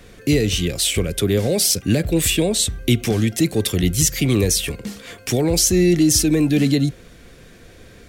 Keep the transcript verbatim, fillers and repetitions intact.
et agir sur la tolérance, la confiance et pour lutter contre les discriminations. Pour lancer les semaines de l'égalité,